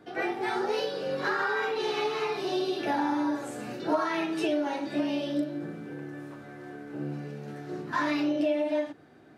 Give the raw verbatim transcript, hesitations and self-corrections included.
But going on and he goes, one, two, and three. Under the